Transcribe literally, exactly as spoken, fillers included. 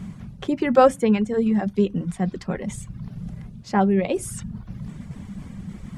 "Keep your boasting until you have beaten," said the Tortoise. "Shall we race?"